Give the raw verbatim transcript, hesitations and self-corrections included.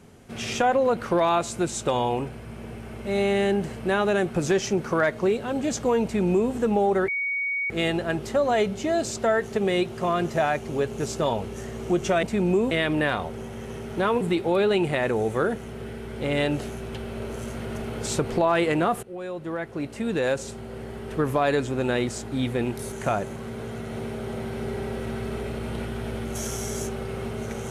Shuttle across the stone, and now that I'm positioned correctly, I'm just going to move the motor in until I just start to make contact with the stone, which I to move am now. Now move the oiling head over and supply enough oil directly to this to provide us with a nice even cut.